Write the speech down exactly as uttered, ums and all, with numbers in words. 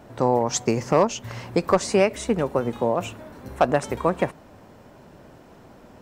το στήθος, είκοσι έξι είναι ο κωδικός, φανταστικό και αυτό.